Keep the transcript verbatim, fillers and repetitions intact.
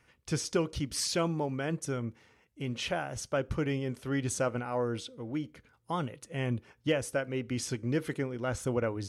to still keep some momentum in chess by putting in three to seven hours a week on it. And yes, that may be significantly less than what I was